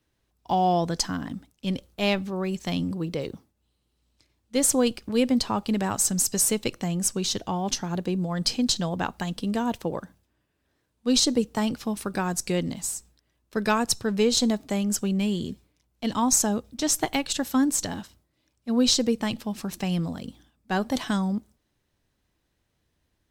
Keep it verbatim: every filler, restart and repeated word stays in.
all the time in everything we do. This week, we've been talking about some specific things we should all try to be more intentional about thanking God for. We should be thankful for God's goodness, for God's provision of things we need, and also just the extra fun stuff. And we should be thankful for family, both at home